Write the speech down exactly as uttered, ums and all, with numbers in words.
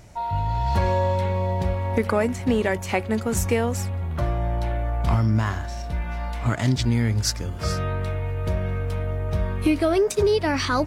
You're going to need our technical skills, our math, our engineering skills. You're going to need our help